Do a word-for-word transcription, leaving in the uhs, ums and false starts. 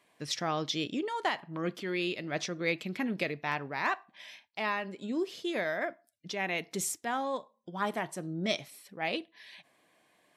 astrology, you know that Mercury in retrograde can kind of get a bad rap. And you'll hear Janet dispel why that's a myth, right?